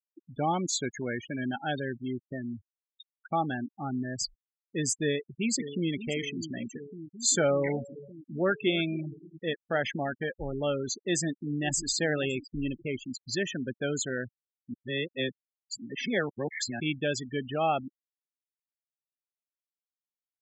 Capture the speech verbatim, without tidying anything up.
Dom's situation, and either of you can comment on this, is that he's a communications major. So working at Fresh Market or Lowe's isn't necessarily a communications position, but those are, they, it, he does a good job